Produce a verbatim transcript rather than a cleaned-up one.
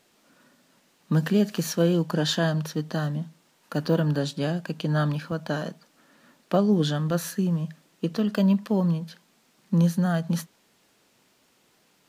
Мы клетки свои украшаем цветами, которым дождя, как и нам, не хватает. По лужам босыми, и только не помнить, не знать, не